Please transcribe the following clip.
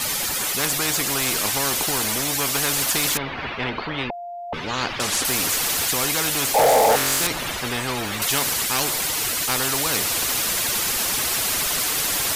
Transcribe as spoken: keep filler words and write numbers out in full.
That's basically a hardcore move of the hesitation, and it creates a lot of space. So all you gotta do is press the right stick, and then he'll jump out, out of the way.